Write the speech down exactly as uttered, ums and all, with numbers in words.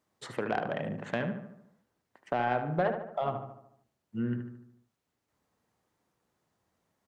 في اللعبة يعني أنت فاهم؟ فبس آه. إمم.